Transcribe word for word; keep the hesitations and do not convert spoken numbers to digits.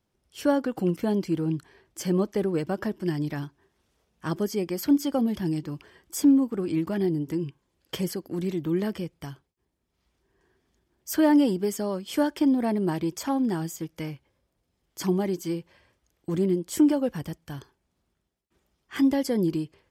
휴학을 공표한 뒤론 제멋대로 외박할 뿐 아니라 아버지에게 손찌검을 당해도 침묵으로 일관하는 등 계속 우리를 놀라게 했다. 소양의 입에서 휴학했노라는 말이 처음 나왔을 때 정말이지 우리는 충격을 받았다. 한 달 전 일이